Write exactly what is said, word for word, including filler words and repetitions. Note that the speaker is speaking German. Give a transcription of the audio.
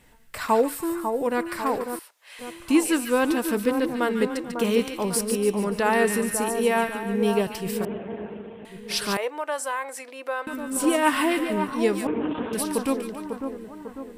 Kaufen oder Kauf. Diese Wörter verbindet man mit Geld ausgeben und daher sind sie eher negativ. Schreiben oder sagen Sie lieber, Sie erhalten Ihr Produkt.